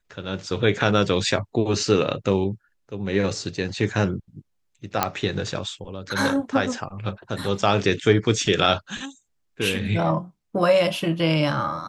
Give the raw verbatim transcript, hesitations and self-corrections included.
可能只会看那种小故事了，都都没有时间去看一大篇的小说了，真的太长了，很多章节追不起了。是对，的，我也是这样。